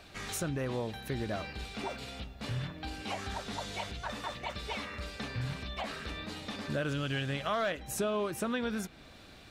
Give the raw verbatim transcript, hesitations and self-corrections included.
Someday we'll figure it out. That doesn't really do anything. Alright, so something with this